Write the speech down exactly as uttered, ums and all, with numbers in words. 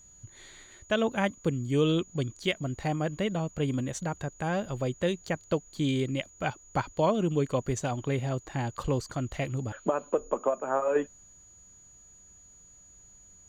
តើលោកអាចពន្យល់បញ្ជាក់បន្ថែមអីទេដល់ប្រិយមិត្តអ្នកស្ដាប់ថាតើអ្វីទៅចាត់ទុកជាអ្នកប៉ះពាល់ឬមួយក៏ភាសាអង់គ្លេសហៅថា close contact នោះបាទបាទពិតប្រាកដហើយ